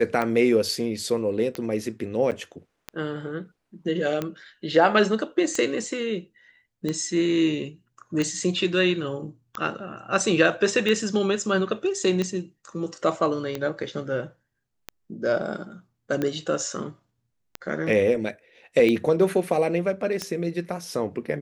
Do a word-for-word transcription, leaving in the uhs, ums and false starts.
Você tá meio assim, sonolento, mas hipnótico? Aham. Já, já, mas nunca pensei nesse, nesse, nesse sentido aí, não. Assim, já percebi esses momentos, mas nunca pensei nesse, como tu tá falando aí, na questão da, da, da meditação. Cara, É, mas, é, e quando eu for falar, nem vai parecer meditação, porque é